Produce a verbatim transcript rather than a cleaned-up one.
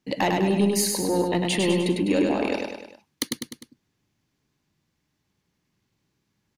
at leading school and trained to be a lawyer.